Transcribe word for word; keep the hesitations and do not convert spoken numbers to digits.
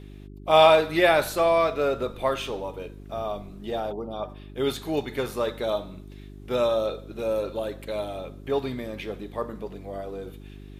Uh, yeah, I saw the the partial of it. Um, yeah, I went out. It was cool because like um, the the like uh, building manager of the apartment building where I live,